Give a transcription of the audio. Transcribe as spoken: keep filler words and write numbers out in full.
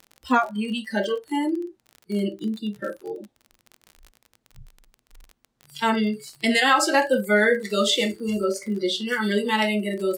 Pop Beauty Cudgel Pen in Inky Purple. Um, and then I also got the Verve Ghost Shampoo and Ghost Conditioner. I'm really mad I didn't get a Ghost